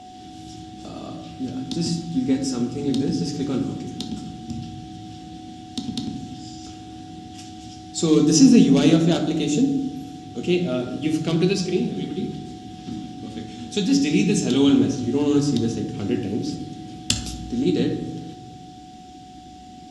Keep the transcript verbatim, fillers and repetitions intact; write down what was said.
Uh, yeah, just you get something like this, just click on OK. So this is the U I of your application. Okay, uh, you've come to the screen, everybody? Perfect. So just delete this hello world message. You don't want to see this like one hundred times. Delete it.